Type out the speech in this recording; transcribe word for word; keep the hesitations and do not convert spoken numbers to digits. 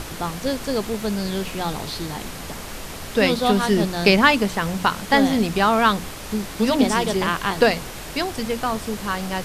棒，这这个部分真的就需要老师来引导。对，就是给他一个想法，但是你不要让不不用给他一个答案，对，不用直接告诉他应该